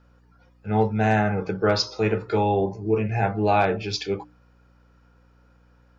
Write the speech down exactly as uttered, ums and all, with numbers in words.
An old man with a breastplate of gold wouldn't have lied just to acquire